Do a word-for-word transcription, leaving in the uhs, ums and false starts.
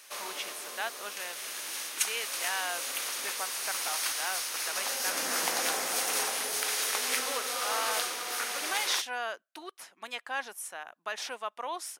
получиться, да, тоже идея для Cyberpunk стартапа, да, вот давайте так. Вот, а, понимаешь, тут, мне кажется, большой вопрос